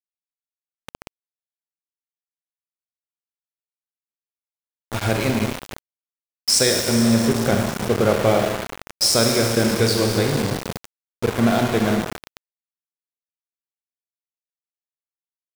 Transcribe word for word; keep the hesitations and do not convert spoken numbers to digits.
Hari ini saya akan menyebutkan beberapa sariyah dan ghazwah lainnya berkenaan dengan